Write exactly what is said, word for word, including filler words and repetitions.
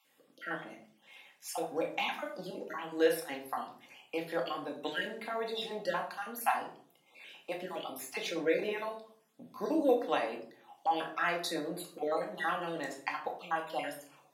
Perfect. So wherever you are listening from, if you're on the blind encourages you dot com site, if you're on Stitcher Radio, Google Play, on iTunes, or now known as Apple Podcasts,